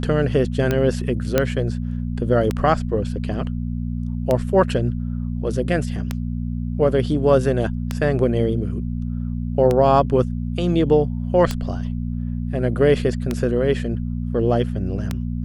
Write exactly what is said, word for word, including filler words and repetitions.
turn his generous exertions to very prosperous account, or fortune was against him, whether he was in a sanguinary mood, or robbed with amiable horseplay and a gracious consideration for life and limb.